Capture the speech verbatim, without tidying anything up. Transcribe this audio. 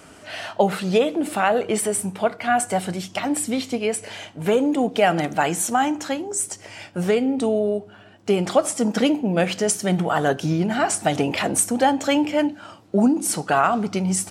Auf jeden Fall ist es ein Podcast, der für dich ganz wichtig ist, wenn du gerne Weißwein trinkst, wenn du den trotzdem trinken möchtest, wenn du Allergien hast, weil den kannst du dann trinken und sogar mit den Historien